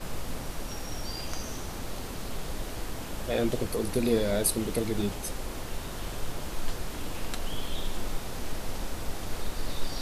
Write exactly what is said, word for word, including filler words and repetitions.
يعني انت كنت قلت لي عايز كمبيوتر جديد.